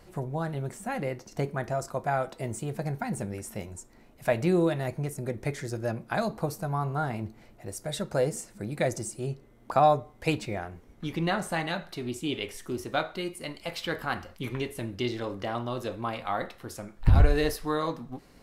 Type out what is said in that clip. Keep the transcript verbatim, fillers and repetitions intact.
For one, I'm excited to take my telescope out and see if I can find some of these things. If I do and I can get some good pictures of them, I will post them online at a special place for you guys to see called Patreon. You can now sign up to receive exclusive updates and extra content. You can get some digital downloads of my art for some out of this world